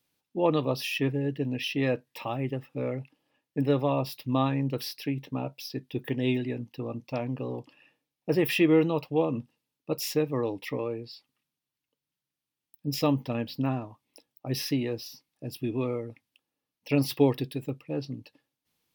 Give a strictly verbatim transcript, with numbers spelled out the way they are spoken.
One of us shivered in the sheer tide of her. In the vast mind of street maps it took an alien to untangle, as if she were not one, but several Troys. And sometimes now I see us as we were, transported to the present,